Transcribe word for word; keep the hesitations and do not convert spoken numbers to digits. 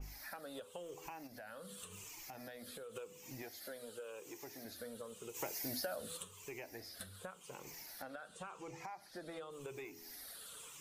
hammer your whole hand down and make sure that your strings are, you're pushing the strings onto the frets themselves to get this tap sound. And that tap would have to be on the beat.